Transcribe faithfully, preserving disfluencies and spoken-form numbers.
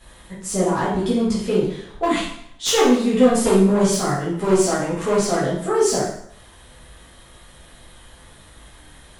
said I, beginning to fade. Why, surely you don't say Moissart and Voissart and Croissart and Froissart.